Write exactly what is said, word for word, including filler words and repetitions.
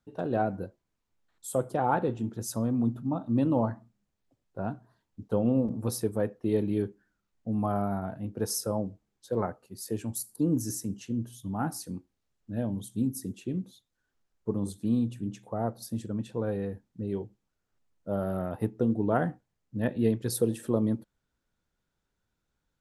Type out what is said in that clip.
detalhada. Só que a área de impressão é muito menor, tá? Então, você vai ter ali uma impressão, sei lá, que seja uns quinze centímetros no máximo, né? Uns vinte centímetros, por uns vinte, vinte e quatro, assim, geralmente ela é meio uh, retangular, né? E a impressora de filamento